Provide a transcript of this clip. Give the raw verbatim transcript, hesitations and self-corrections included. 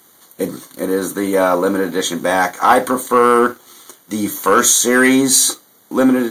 It, it is the uh, limited edition back. I prefer the first series limited